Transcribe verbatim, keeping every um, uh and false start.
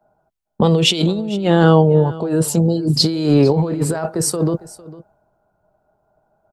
Uma nojeirinha, uma coisa assim meio de horrorizar a pessoa do